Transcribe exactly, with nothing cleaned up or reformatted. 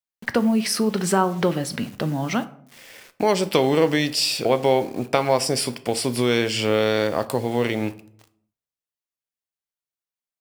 K tomu ich súd vzal do väzby. To môže? Môže to urobiť, lebo tam vlastne súd posudzuje, že ako hovorím,